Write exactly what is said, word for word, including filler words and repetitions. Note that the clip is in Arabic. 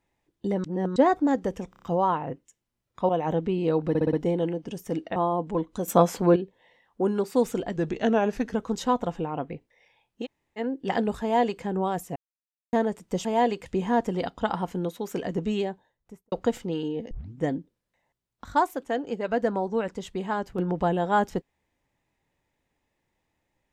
لما جاءت مادة القواعد القواعد العربية وبدينا ندرس الإعراب والقصص وال... والنصوص الأدبي، أنا على فكرة كنت شاطرة في العربي يعني لأنه خيالي كان واسع، كانت التخيلي كبيهات اللي أقرأها في النصوص الأدبية تستوقفني جدا، خاصة إذا بدأ موضوع التشبيهات والمبالغات في